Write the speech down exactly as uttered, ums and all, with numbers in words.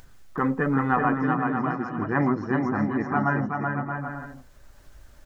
Comme thème le narratif, moi c'est ce que j'aime aussi, ça me fait pas mal, pas mal, pas mal.